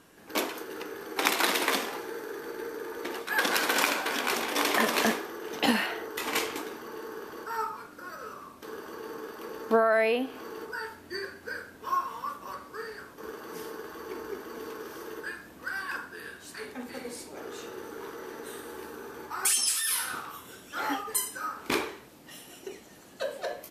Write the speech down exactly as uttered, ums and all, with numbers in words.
Rory.